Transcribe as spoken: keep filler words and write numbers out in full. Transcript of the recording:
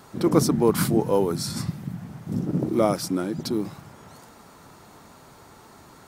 It took us about four hours last night to